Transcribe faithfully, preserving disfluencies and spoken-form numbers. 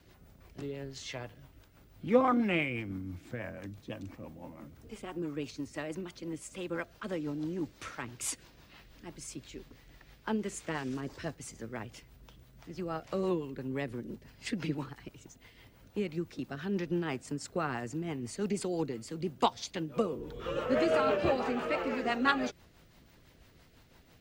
Lear's shadow. Your name, fair gentlewoman? This admiration, sir, is much in the savor of other your new pranks. I beseech you, understand my purposes aright. As you are old and reverend, should be wise. Here do you keep a hundred knights and squires, men so disordered, so debauched and bold, that this our court infected with their manners.